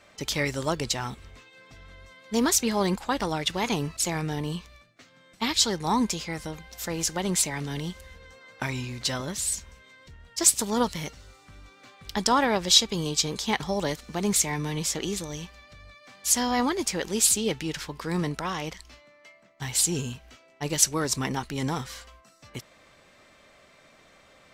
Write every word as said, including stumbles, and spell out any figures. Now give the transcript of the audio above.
to carry the luggage out. They must be holding quite a large wedding ceremony. I actually long to hear the phrase wedding ceremony. Are you jealous? Just a little bit. A daughter of a shipping agent can't hold a wedding ceremony so easily. So I wanted to at least see a beautiful groom and bride. I see. I guess words might not be enough.